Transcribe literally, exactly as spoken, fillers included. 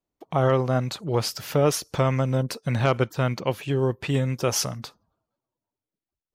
Ireland was the first permanent inhabitant of European descent.